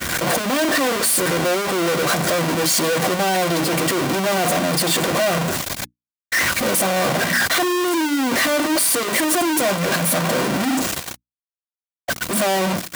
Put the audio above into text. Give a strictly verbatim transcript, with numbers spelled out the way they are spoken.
고말 칼국수를 먹으려고 갔던 곳이에요. 고말이 되게 좀 유명하잖아요, 제주도가. 그래서 한민 칼국수 표선점을 갔었거든요. 그래서